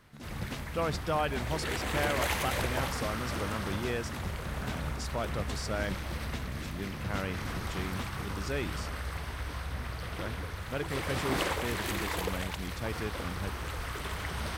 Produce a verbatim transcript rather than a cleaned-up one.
Doris died in hospice care after battling Alzheimer's for a number of years, despite doctors saying she didn't carry the gene for the disease. Okay. Medical officials fear the condition may have mutated and had